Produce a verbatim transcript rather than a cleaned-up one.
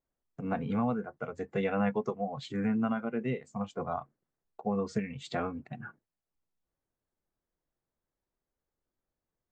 何、今までだったら絶対やらないことも自然な流れでその人が行動するようにしちゃうみたいな。